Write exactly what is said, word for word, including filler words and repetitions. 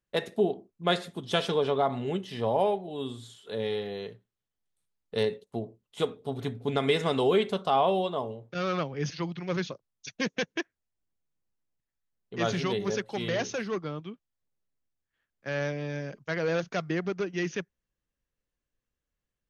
É tipo, mas tipo, já chegou a jogar muitos jogos? É, é, tipo, tipo, tipo, na mesma noite ou tal, ou não? Não, não, não. Esse jogo tu numa vez só. Esse jogo Imaginei, é você porque. começa jogando, é, pra galera ficar bêbada, e aí você